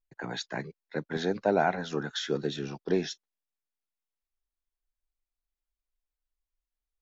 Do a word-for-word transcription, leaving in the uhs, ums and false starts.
de Cabestany representa la resurrecció de Jesucrist.